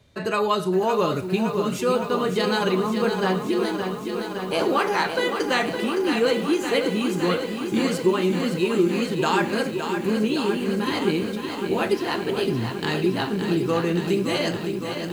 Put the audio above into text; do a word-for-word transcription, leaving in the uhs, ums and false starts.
Yatra was over. King Purushottama Jana remembered that. Hey, what happened to that king? He said he is going, he is going to give his daughter to me in marriage. What is happening? I didn't heard anything there.